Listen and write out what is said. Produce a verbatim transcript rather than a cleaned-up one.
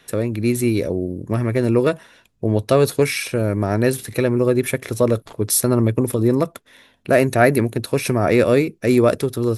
سواء انجليزي او مهما كان اللغه، ومضطر تخش مع ناس بتتكلم اللغه دي بشكل طلق وتستنى لما يكونوا فاضيين لك. لا، انت عادي ممكن تخش مع اي اي اي وقت وتفضل